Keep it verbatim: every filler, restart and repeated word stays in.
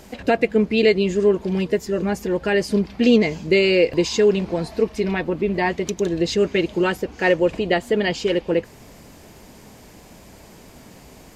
Toate câmpiile din jurul comunităților noastre locale sunt pline de deșeuri în construcții, nu mai vorbim de alte tipuri de deșeuri periculoase care vor fi de asemenea și ele colectate.